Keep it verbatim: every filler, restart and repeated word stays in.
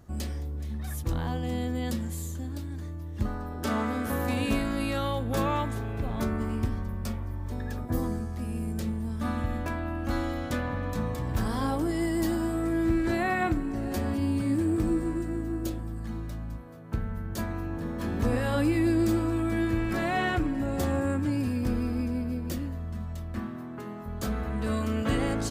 smiling in the sun. Wanna feel your warmth upon me. Wanna be the one. I will remember you. Will you remember me? Don't let